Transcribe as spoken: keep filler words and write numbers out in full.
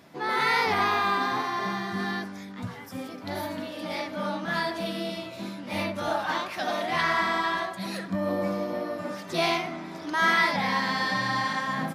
Malam, ať si dlhý nebo malý, nebo akorát, Bůh tě má rád.